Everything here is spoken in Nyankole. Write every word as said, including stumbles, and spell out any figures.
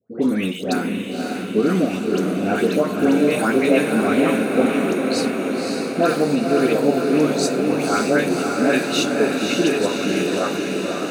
kumi n'itaano buri muntu nateekwa kutunga ebihanga ebirikumanya omu butuuzi nariho omuntu oreebaho obutuuzi omu ihanga rye narishi obutuukire bwakwirwaho